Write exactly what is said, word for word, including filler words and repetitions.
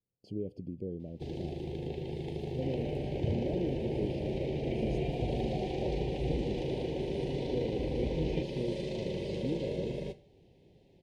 So we have to be very mindful of that. And then another implication is this where the frequency slope of zero